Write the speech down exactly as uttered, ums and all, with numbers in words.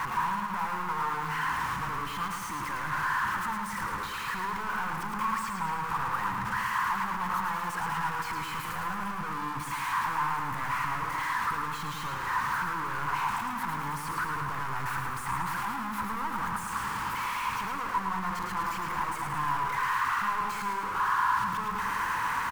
I'm Barry Malone, motivational speaker, performance coach, creator of the X Tomorrow program. I help my clients on how to shift their limiting beliefs around their health, relationship, career, and finance to create a better life for themselves and for their loved ones. Today, I wanted to talk to you guys about how to get